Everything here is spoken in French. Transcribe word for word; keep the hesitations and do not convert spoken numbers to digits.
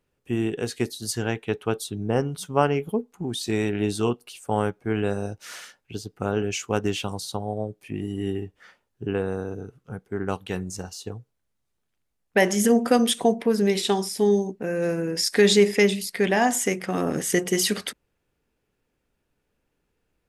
Puis, est-ce que tu dirais que toi, tu mènes souvent les groupes ou c'est les autres qui font un peu le, je sais pas, le choix des chansons, puis le, un peu l'organisation? Bah, disons, comme je compose mes chansons, euh, ce que j'ai fait jusque-là, c'est que c'était surtout